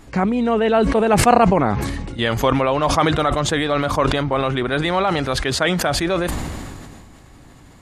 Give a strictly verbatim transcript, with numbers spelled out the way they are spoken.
camino del Alto de la Farrapona. Y en Fórmula uno, Hamilton ha conseguido el mejor tiempo en los libres de Imola, mientras que Sainz ha sido de...